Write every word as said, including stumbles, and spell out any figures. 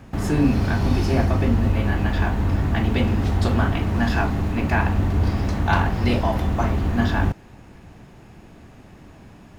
ซึ่งคุณพิชยาก็เป็นหนึ่งในนั้นนะครับอันนี้เป็นจดหมายนะครับในการเลย์ออฟออกไปนะครับ